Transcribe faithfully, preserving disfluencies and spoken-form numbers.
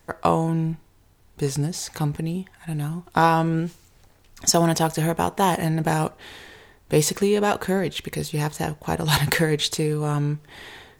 her own business, company, I don't know. Um, so I want to talk to her about that and about, basically about courage, because you have to have quite a lot of courage to um,